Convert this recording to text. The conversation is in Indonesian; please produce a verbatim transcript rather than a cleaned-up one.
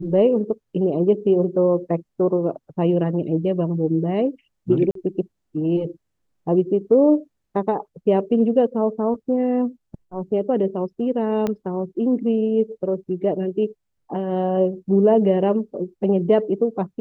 Bombay untuk ini aja sih untuk tekstur sayurannya aja Bang Bombay Hmm. diiris tipis-tipis. Habis itu kakak siapin juga saus-sausnya. Sausnya itu ada saus tiram, saus Inggris, terus juga nanti eh, gula, garam, penyedap itu pasti